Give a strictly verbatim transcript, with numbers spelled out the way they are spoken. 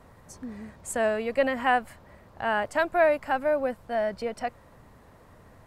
Mm-hmm. So you're going to have uh, temporary cover with the geotech